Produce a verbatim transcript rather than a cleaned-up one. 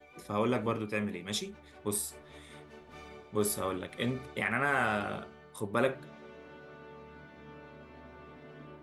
فهقول لك برضو تعمل ايه. ماشي، بص بص هقول لك انت، يعني انا خد بالك